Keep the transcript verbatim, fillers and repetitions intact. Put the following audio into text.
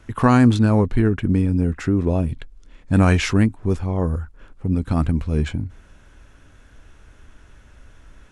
Crimes now appear to me in their true light, and I shrink with horror from the contemplation.